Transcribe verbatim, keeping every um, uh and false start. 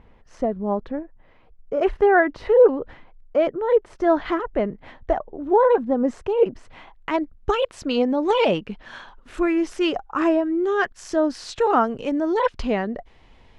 said Walter. "If there are two, it might still happen that one of them escapes and bites me in the leg, for you see I am not so strong in the left hand